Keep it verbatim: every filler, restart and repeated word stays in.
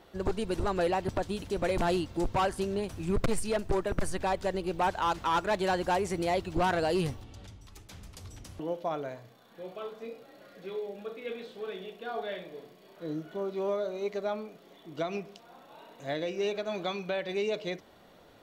मोदी विधवा महिला के पति के बड़े भाई गोपाल सिंह ने यूपी सीएम पोर्टल पर शिकायत करने के बाद आग, आगरा जिलाधिकारी से न्याय की गुहार लगाई है। गोपाल है गोपाल सिंह जो उम्मती अभी सो रही है, क्या हो गया इनको? इनको जो एकदम गम है गई है, एकदम गम बैठ गई है खेत।